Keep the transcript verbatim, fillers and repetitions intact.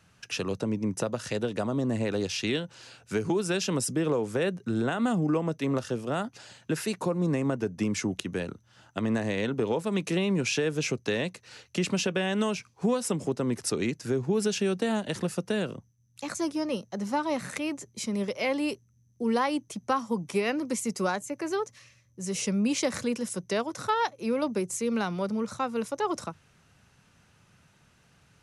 כשלא תמיד נמצא בחדר גם המנהל הישיר, והוא זה שמסביר לעובד למה הוא לא מתאים לחברה, לפי כל מיני מדדים שהוא קיבל. המנהל ברוב המקרים יושב ושותק, כי משאבי האנוש הוא הסמכות המקצועית, והוא זה שיודע איך לפטר. איך זה הגיוני? הדבר היחיד שנראה לי אולי טיפה הוגן בסיטואציה כזאת, זה שמי שהחליט לפטר אותך, יהיו לו ביצים לעמוד מולך ולפטר אותך.